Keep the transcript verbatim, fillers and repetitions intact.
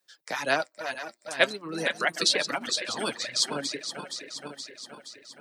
God, I, I, I haven't even really had breakfast yet, but I'm just going. I just want to get